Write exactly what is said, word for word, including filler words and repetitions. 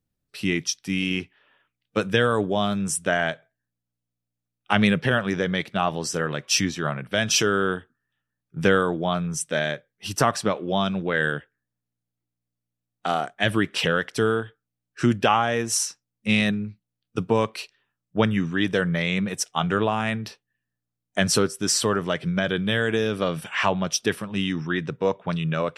PhD, but there are ones that, I mean, apparently they make novels that are like choose your own adventure. There are ones that he talks about one where uh, every character who dies in the book, when you read their name, it's underlined. And so it's this sort of like meta narrative of how much differently you read the book when you know a